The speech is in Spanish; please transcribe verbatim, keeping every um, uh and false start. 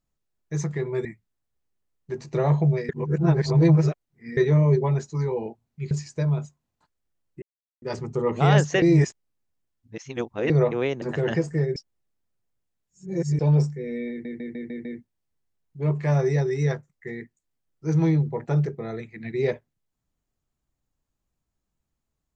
Eso que me de, de tu trabajo me lo ven a mis amigos, eh, yo igual estudio ingeniería de sistemas y las Ah, ¿en metodologías serio? sí, De cine, sí, qué bro, buena. las metodologías que sí, sí, son las que veo cada día a día, que es muy importante para la ingeniería.